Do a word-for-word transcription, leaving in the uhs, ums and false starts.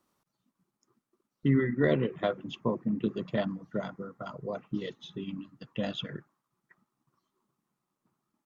He regretted having spoken to the camel-driver about what he had seen in the desert.